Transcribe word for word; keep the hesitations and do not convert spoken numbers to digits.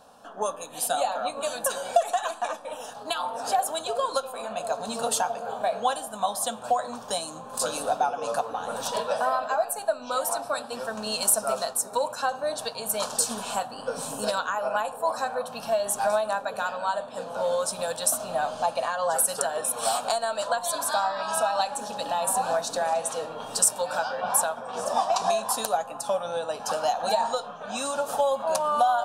We'll give you some. Yeah, girl. You can give it to me. Now, Jazz, when you go look for your makeup, when you go shopping, right. what is the most important thing to you about a makeup line? Um, I would say the most important thing for me is something that's full coverage but isn't too heavy. You know, I like full coverage because growing up I got a lot of pimples, you know, just, you know, like an adolescent does. And um, it left some scarring, so I like to keep it nice and moisturized and just full covered. So me too, I can totally relate to that. When yeah. you look beautiful, good luck.